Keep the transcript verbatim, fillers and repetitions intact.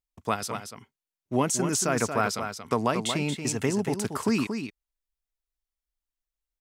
cytoplasm. Once in the cytoplasm, the light chain is available to cleave